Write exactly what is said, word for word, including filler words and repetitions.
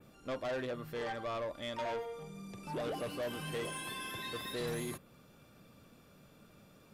Nope, I already have a fairy in a bottle, and I have some other stuff, so I'll just take the fairy.